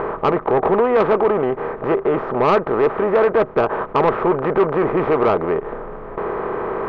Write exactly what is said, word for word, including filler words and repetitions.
আমি কখনোই আশা করিনি যে এই স্মার্ট রেফ্রিজারেটরটা আমার সবজি টবজির হিসেব রাখবে।